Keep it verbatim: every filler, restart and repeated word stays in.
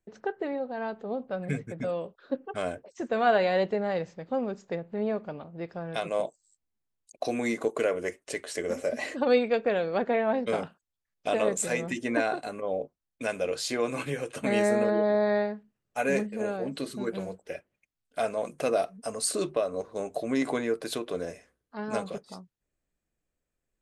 作ってみようかなと思ったんですけど、はい。ちょっとまだやれてないですね。今度ちょっとやってみようかな。時間あるとき。あの、小麦粉クラブでチェックしてください。アメリカクラブ、わかりましうん。た。あ調の、べてみ最ます。適な、あの、なんだろう、塩の量とへ水の量。え、あれ、もう面白い。本当すごいうんうん。と思って。あの、ただ、あの、スーパーのその小麦粉によってちょっとね、なああ、そんか、っか。